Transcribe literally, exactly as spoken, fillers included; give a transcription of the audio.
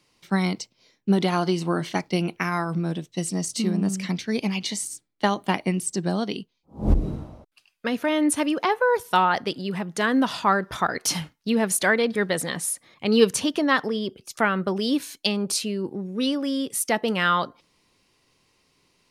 different modalities were affecting our mode of business too mm. in this country. And I just felt that instability. My friends, have you ever thought that you have done the hard part? You have started your business and you have taken that leap from belief into really stepping out